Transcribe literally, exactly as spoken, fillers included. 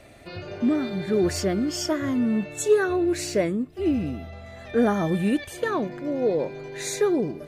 梦入神山教神域，老鱼跳波受